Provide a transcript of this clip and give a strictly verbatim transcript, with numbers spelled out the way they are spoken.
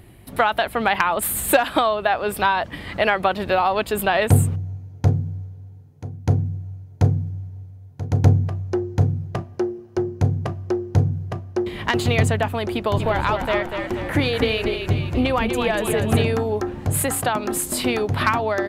Brought that from my house, so that was not in our budget at all, which is nice. Engineers are definitely people who are out there creating new ideas and new systems to power